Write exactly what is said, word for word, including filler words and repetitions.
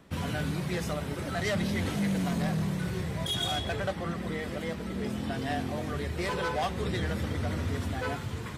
அதனால் யூபிஎஸ் அவர்களுக்கு நிறைய விஷயங்கள் கேட்டிருந்தாங்க. கட்டட பொருளுக்குரிய விலையை பற்றி பேசியிருந்தாங்க. அவங்களுடைய தேர்தல் வாக்குறுதிகளை சொல்லி கலந்து பேசினாங்க.